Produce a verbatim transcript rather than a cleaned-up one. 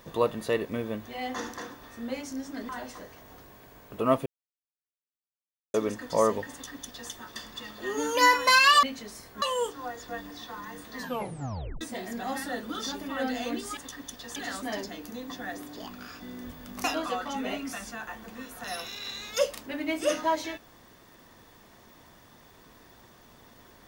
blood inside it moving. Yeah, it's amazing, isn't it? Fantastic. I don't know if it's been horrible. Just no. And also, there's nothing wrong with anyone just know. Take an interest. Yeah. Those are comics. Maybe Nathan will pass you.